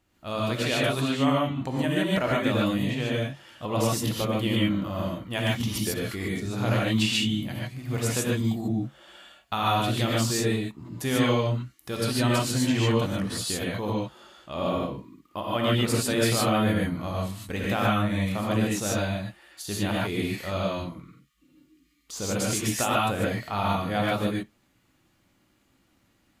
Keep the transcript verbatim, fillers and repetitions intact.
Uh, takže já to zažívám poměrně pravidelně, že vlastně třeba vidím uh, nějaký příspěvky z zahraničí, nějakých vrstevníků a říkám si, tyjo, tyjo, co dělám se svým životem prostě, jako uh, oni prostě tady jsou, nevím, uh, v Británii, v Americe, v nějakých uh, severských státech a já tady